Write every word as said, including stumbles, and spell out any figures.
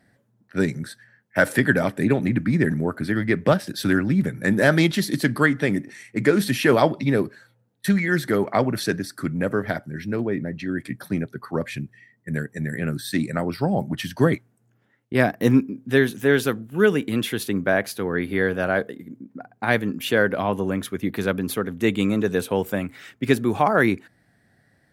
things have figured out they don't need to be there anymore because they're going to get busted. So they're leaving. And I mean, it's just, it's a great thing. It, it goes to show, I, you know, two years ago, I would have said this could never happen. There's no way Nigeria could clean up the corruption in their, in their N O C. And I was wrong, which is great. Yeah. And there's, there's a really interesting backstory here that I, I haven't shared all the links with you because I've been sort of digging into this whole thing because Buhari